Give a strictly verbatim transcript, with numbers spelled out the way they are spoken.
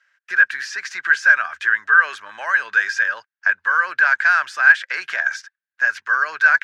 Get up to sixty percent off during Burrow's Memorial Day sale at burrow.com slash ACAST. That's burrow.com